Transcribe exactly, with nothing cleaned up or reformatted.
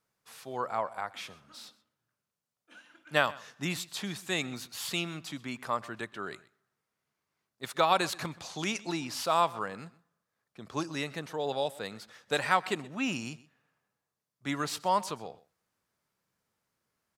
for our actions. Now, these two things seem to be contradictory. If God is completely sovereign, completely in control of all things, then how can we be responsible?